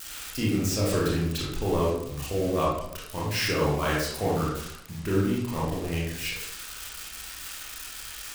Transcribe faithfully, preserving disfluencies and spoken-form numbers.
Stephen suffered him to pull out and hold up on show by his corner, dirty, crumpled handkerchief.